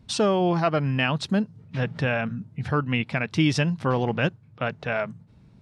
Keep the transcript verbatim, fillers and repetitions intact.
So have an announcement that um, you've heard me kind of teasing for a little bit, but uh,